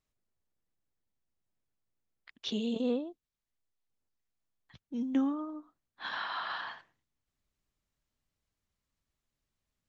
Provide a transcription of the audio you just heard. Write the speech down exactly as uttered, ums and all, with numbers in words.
¿Qué? No.